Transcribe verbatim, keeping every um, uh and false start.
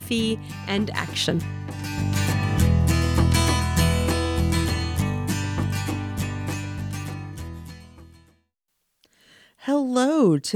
fee, and action. Hello.